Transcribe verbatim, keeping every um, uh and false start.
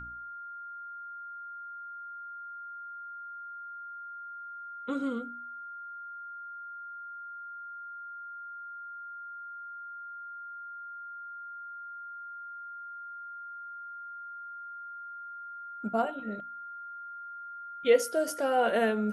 Ujú. Vale. ¿Y esto está em,